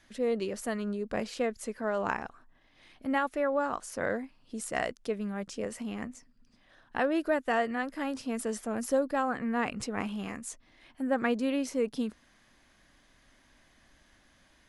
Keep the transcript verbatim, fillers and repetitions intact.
opportunity of sending you by ship to Carlisle. And now farewell, sir, he said, giving Archie his hand. I regret that an unkind chance has thrown so gallant a knight into my hands, and that my duty to the king